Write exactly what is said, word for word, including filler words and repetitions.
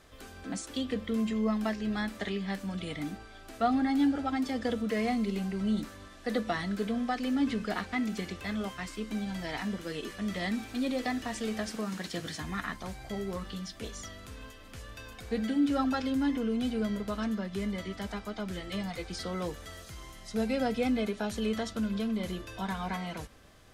Meski gedung Juang empat puluh lima terlihat modern, bangunannya merupakan cagar budaya yang dilindungi. Kedepan, gedung empat puluh lima juga akan dijadikan lokasi penyelenggaraan berbagai event dan menyediakan fasilitas ruang kerja bersama atau co-working space. Gedung Juang empat puluh lima dulunya juga merupakan bagian dari tata kota Belanda yang ada di Solo, sebagai bagian dari fasilitas penunjang dari orang-orang Eropa.